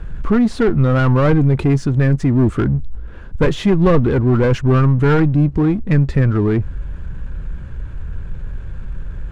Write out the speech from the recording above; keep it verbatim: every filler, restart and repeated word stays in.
pretty certain that I'm right in the case of Nancy Rufford, that she loved Edward Ashburnham very deeply and tenderly.